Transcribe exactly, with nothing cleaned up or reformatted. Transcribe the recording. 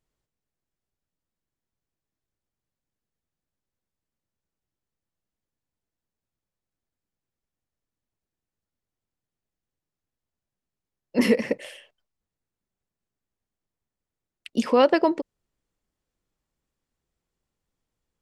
¿Y juegos de computador?